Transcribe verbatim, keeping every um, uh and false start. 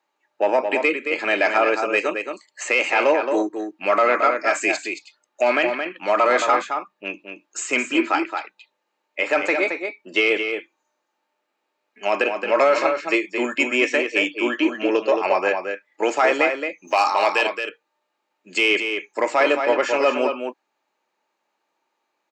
পপআপটিতে এখানে লেখা রয়েছে দেখুন সে hello two moderator assist comment moderation simplified. এখান থেকে যে আমাদের মডারেশন যে টুলটি দিয়েছে এই টুলটি মূলত আমাদের প্রোফাইলে বা আমাদের যে প্রোফাইলে প্রফেশনাল মোড